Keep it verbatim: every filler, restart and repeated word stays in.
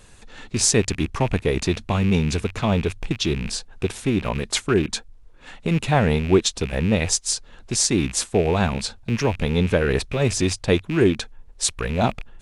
is said to be propagated by means of a kind of pigeons that feed on its fruit, in carrying which to their nests, the seeds fall out and dropping in various places take root, spring up,